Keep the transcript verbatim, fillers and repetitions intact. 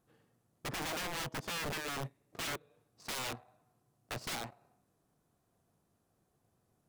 because I don't want the two of them put side by side.